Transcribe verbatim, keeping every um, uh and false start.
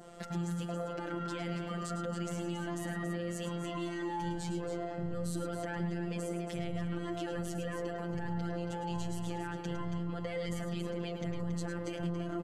Artistico, parrucchiere, conciatori, signora sarnesi, vivi antici. Non solo taglio e messe chiega, ma anche una sfilata a contatto di giudici schierati, modelle sapientemente accorciate.